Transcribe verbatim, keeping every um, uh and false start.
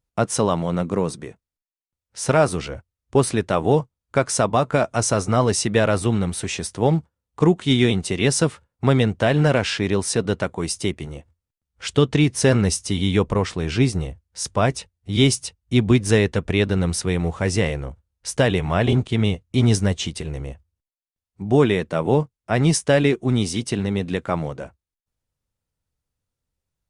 от Соломона Гросби. Сразу же, после того, как собака осознала себя разумным существом, круг ее интересов моментально расширился до такой степени, что три ценности ее прошлой жизни – спать, есть и быть за это преданным своему хозяину – стали маленькими и незначительными. Более того, они стали унизительными для комода.